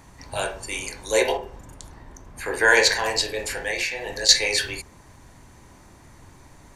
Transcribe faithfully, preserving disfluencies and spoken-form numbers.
uh, the label for various kinds of information. In this case, we